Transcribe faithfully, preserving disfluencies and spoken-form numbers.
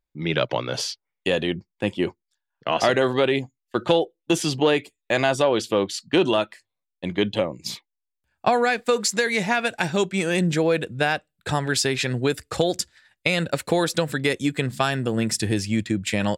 meet up on this. Yeah, dude. Thank you. Awesome. All right, everybody. For Colt, this is Blake. And as always, folks, good luck and good tones. All right, folks, there you have it. I hope you enjoyed that conversation with Colt. And of course, don't forget, you can find the links to his YouTube channel